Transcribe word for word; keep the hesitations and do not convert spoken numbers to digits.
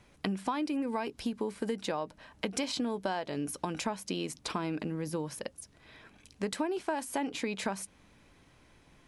and finding the right people for the job additional burdens on trustees' time and resources. The twenty-first century trust